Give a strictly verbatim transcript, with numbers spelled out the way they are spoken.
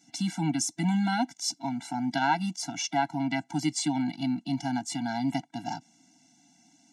Vertiefung des Binnenmarkts und von Draghi zur Stärkung der Position im internationalen Wettbewerb.